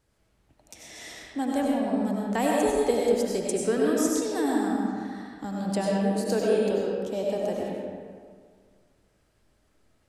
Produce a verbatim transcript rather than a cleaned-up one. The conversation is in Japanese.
まあでも、まあ、大前提として自分の好きなあのジャンル、ストリート系だったり